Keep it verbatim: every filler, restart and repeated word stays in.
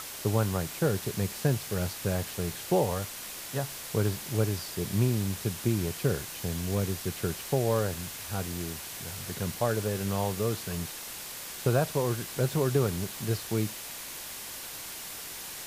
the One Right Church, it makes sense for us to actually explore yeah. what is what does it mean to be a church, and what is the church for, and how do you, you know, become part of it, and all of those things. So that's what we're that's what we're doing this week.